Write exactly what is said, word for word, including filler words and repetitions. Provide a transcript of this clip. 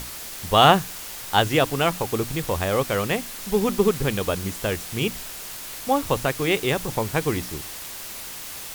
বাহ! আজি আপোনাৰ সকলোখিনি সহায়ৰ কাৰণে বহুত বহুত ধন্যবাদ, মিষ্টাৰ স্মিথ। মই সঁচাকৈয়ে এয়া প্ৰশংসা কৰিছোঁ!